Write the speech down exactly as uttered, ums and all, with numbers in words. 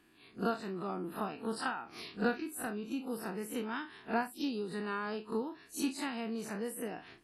गठन गर्नु भएको छ। गठित समितिको सदस्यमा राष्ट्रिय योजनाको शिक्षा हेर्ने सदस्य